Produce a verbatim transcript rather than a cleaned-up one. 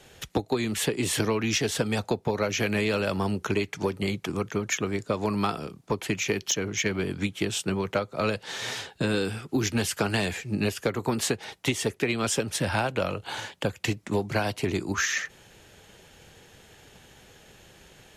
Spokojím se i s rolí, že jsem jako poražený, ale já mám klid od něj, od toho člověka. On má pocit, že je třeba, že je vítěz nebo tak, ale uh, už dneska ne. Dneska dokonce ty, se kterýma jsem se hádal, tak ty obrátili už.